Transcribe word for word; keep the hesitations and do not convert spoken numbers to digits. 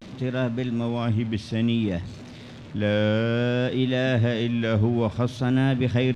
بالمواهب السنية لا إله إلا هو خصنا بخير